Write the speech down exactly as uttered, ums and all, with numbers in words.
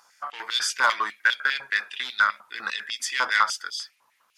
Povestea lui Pepe Petrina în ediția de astăzi.